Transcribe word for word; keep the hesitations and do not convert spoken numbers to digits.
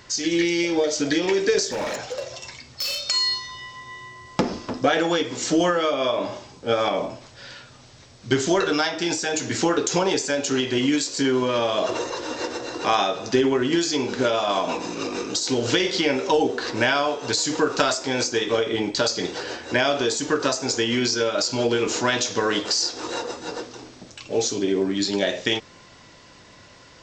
See what's the deal with this one. By the way, before uh, uh, before the nineteenth century, before the twentieth century, they used to uh, uh, they were using um, Slovakian oak. Now the Super Tuscans, they uh, in Tuscany. Now the Super Tuscans, they use uh, small little French barriques. Also, they were using, I think,